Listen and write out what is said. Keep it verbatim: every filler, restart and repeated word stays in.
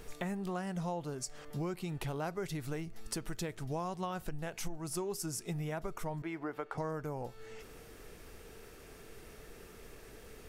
and landholders, working collaboratively to protect wildlife and natural resources in the Abercrombie River corridor.